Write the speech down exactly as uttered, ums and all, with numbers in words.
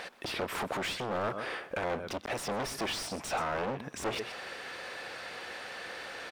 ich glaube Fukushima, äh, die pessimistischsten Zahlen. Ist echt